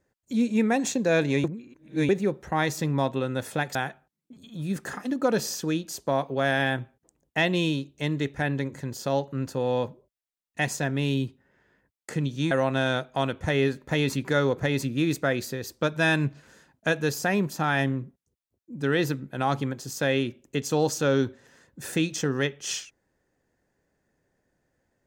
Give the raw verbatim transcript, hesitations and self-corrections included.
You, you mentioned earlier with your pricing model and the flex that you've kind of got a sweet spot where any independent consultant or S M E can use on a on a pay as pay as you go or pay as you use basis. But then at the same time, there is a, an argument to say it's also feature rich.